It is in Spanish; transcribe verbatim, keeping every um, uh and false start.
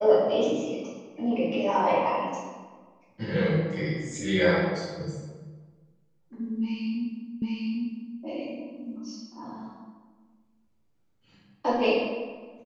dos diecisiete. Ni que quedaba de la risa. Ok, sigamos, pues. Ven, ven, ven, vamos a... Ok,